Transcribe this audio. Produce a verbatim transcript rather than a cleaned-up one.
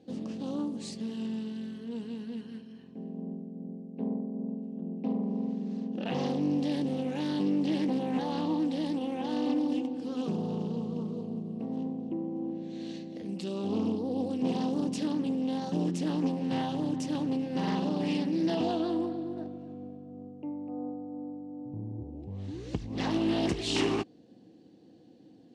closer. Round and around and around and around we go. And oh, now tell me now, tell me now, tell me now you know. Now let me show.